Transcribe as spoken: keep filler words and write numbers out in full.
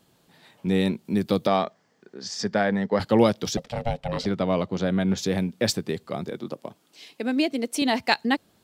niin, niin tota, sitä ei niinku ehkä luettu sillä tavalla, kun se ei mennyt siihen estetiikkaan tietyllä tapaa. Ja mä mietin, että siinä ehkä nä-